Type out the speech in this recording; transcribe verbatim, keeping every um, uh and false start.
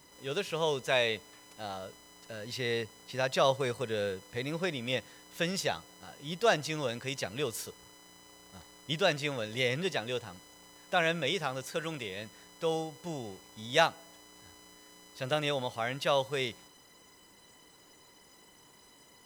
有的时候在呃呃一些其他教会或者培灵会里面分享啊，一段经文可以讲六次，啊，一段经文连着讲六堂，当然每一堂的侧重点都不一样。像当年我们华人教会